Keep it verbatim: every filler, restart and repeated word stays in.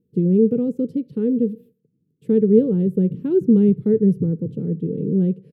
doing, but also take time to try to realize, like, how's my partner's marble jar doing? Like,